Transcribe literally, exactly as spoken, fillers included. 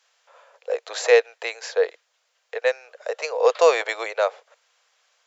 like to send things right and then I think auto will be good enough